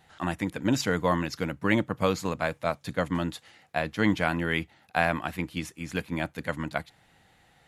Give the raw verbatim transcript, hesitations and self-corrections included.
And I think that Minister O'Gorman is going to bring a proposal about that to government uh, during January. Um, I think he's he's looking at the government action.